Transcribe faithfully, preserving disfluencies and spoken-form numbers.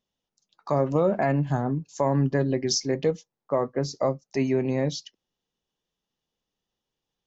Carver and Ham formed the legislative caucus of the Unionists.